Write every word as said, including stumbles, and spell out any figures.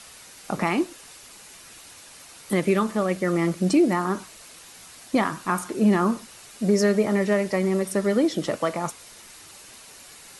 Okay? And if you don't feel like your man can do that, yeah, ask, you know, these are the energetic dynamics of relationship. Like ask